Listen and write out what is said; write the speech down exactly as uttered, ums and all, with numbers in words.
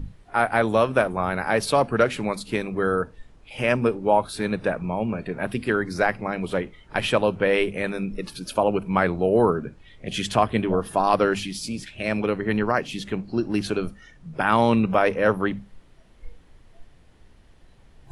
I, I love that line. I saw a production once, Ken, where Hamlet walks in at that moment, and I think your exact line was like, I shall obey, and then it's, it's followed with my lord, and she's talking to her father. She sees Hamlet over here, and you're right, she's completely sort of bound by every